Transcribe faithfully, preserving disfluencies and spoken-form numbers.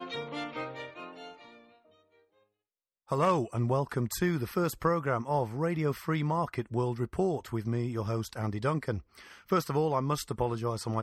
Hello and welcome to the first programme of Radio Free Market World Report with me, your host, Andy Duncan. First of all, I must apologise for my